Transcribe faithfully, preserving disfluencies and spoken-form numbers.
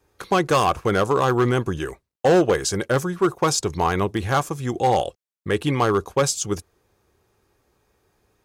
My God, whenever I remember you, always in every request of mine on behalf of you all, making my requests with